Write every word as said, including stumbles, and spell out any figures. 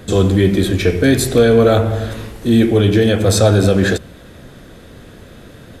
od dvije tisuće petsto eura i uređenje fasade za više